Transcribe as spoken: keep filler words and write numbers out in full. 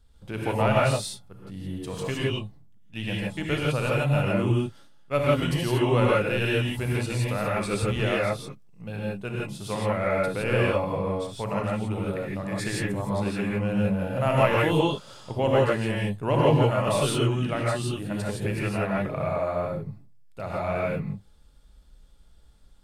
Det er for Niners, fordi George Kittle lige kan blive bedre til den her ude. I hvert fald mindst i uge af, at jeg lige finder det seneste, altså vi er med den sæson, der er tilbage, og får Niners mulighed, at jeg kan se det fra mig selv, men han har en række hoved, og quarterbacken i Garoppolo, han har også siddet ude i lang tid, han skal spille en gang, der har